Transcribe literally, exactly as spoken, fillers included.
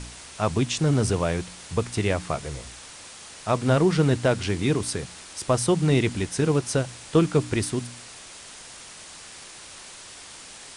обычно называют бактериофагами. Обнаружены также вирусы, способные реплицироваться только в присутствии